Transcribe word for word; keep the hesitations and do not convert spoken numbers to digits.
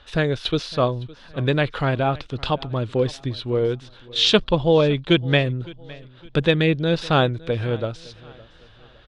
sang a Swiss song, and then I cried out at the top of my voice these words, "Ship ahoy, good men!" But they made no sign that they heard us.